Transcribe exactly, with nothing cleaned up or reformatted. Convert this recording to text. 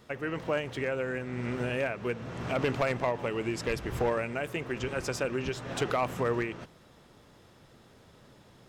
Like we've been playing together in uh, yeah with I've been playing power play with these guys before, and I think we just, as I said, we just took off where we